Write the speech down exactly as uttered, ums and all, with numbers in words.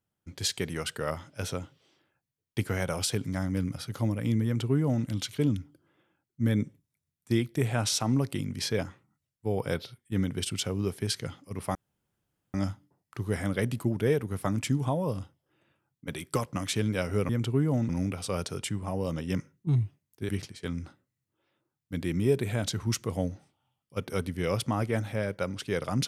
det skal de også gøre. Altså, det gør jeg da også selv en gang imellem. Altså, kommer der en med hjem til rygeovnen eller til grillen. Men det er ikke det her samlergen, vi ser, hvor at, jamen, hvis du tager ud og fisker, og du fanger, du kan have en rigtig god dag, og du kan fange tyve havredder. Men det er godt nok sjældent, jeg har hørt om hjem til rygeovnen, og nogen, der så har taget tyve havredder med hjem. Mm. Det er virkelig sjældent. Men det er mere det her til husbehov. Og, og de vil også meget gerne have, at der måske er et rens